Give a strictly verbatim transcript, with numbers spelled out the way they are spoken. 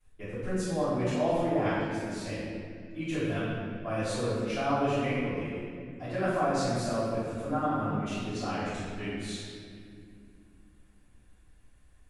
Yet the principle on which all three act is the same. Each of them, by a sort of childish make-believe, identifies himself with the phenomenon which he desires to produce.